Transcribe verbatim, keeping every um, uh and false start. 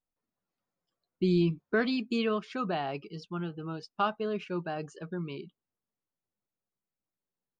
The Bertie Beetle Showbag is one of the most popular showbags ever made.